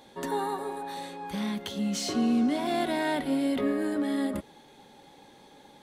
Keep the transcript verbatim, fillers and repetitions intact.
抱きしめられるまで